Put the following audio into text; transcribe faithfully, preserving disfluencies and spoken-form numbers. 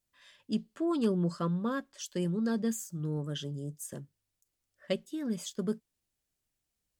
И понял Мухаммад, что ему надо снова жениться. Хотелось, чтобы